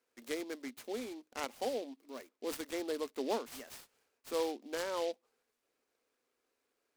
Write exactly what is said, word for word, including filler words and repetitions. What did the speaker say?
The game in between at home right. was the game they looked the worst. Yes. So now